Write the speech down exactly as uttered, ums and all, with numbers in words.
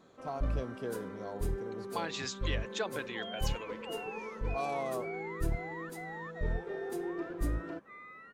Tom Kim carried me all week, and it was great. Why don't you just, yeah, jump into your bets for the week? Uh...